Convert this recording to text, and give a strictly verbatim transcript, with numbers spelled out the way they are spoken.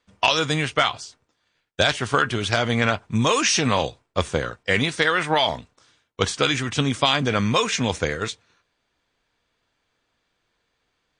other than your spouse. That's referred to as having an emotional affair. Any affair is wrong, but studies routinely find that emotional affairs